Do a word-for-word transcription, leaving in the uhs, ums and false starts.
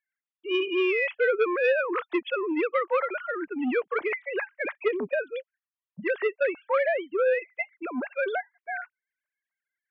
Y pero que me da unos tips algún día para poder relajarme también yo, porque la verdad es que en mi caso, yo sí estoy fuera y yo no me relajo.